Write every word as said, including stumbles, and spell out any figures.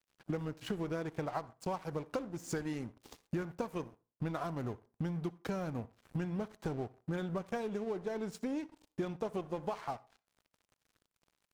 لما تشوفوا ذلك العبد صاحب القلب السليم ينتفض من عمله، من دكانه، من مكتبه، من المكان اللي هو جالس فيه، ينتفض الضحى